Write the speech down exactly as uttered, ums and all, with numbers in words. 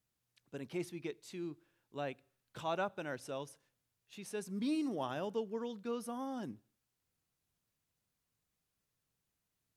But in case we get too, like, caught up in ourselves, she says, meanwhile, the world goes on.